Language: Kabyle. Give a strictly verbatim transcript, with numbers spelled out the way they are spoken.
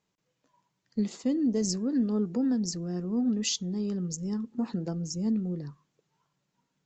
Lfen d azwel n ulbum amezwaru n ucennay ilemẓi Muḥend Ameẓyan Mula.